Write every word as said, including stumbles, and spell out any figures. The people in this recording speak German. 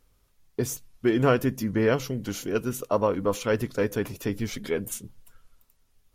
Es beinhaltet die Beherrschung des Schwertes, aber überschreitet gleichzeitig technische Grenzen.